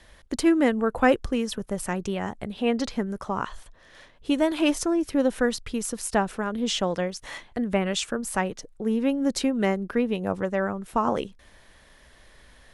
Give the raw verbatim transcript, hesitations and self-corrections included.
The two men were quite pleased with this idea and handed him the cloth. He then hastily threw the first piece of stuff round his shoulders and vanished from sight, leaving the two men grieving over their own folly.